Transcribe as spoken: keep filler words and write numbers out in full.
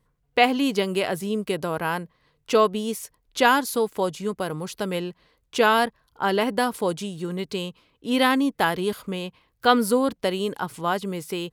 پہلی جنگ عظیم کے دوران چوبیس چار سو فوجیوں پر مشتمل چار علیحدہ فوجی یونٹیں ایرانی تاریخ میں کمزور ترین افواج میں سے